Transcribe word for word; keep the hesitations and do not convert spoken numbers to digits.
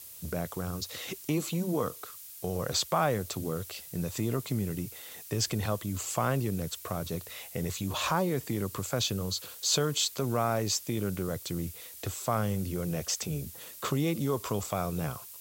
backgrounds. If you work or aspire to work in the theater community, this can help you find your next project. And if you hire theater professionals, search the Rise Theater Directory to find your next team. Create your profile now.